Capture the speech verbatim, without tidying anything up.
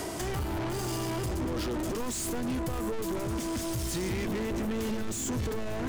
Может, просто непогода теребит меня с утра.